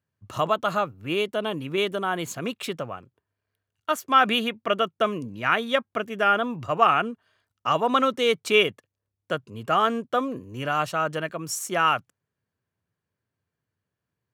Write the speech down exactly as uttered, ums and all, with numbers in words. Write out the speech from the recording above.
भवतः वेतननिवेदनानि समीक्षितवान्, अस्माभिः प्रदत्तं न्याय्यप्रतिदानं भवान् अवमनुते चेत् तत् नितान्तं निराशाजनकं स्यात्।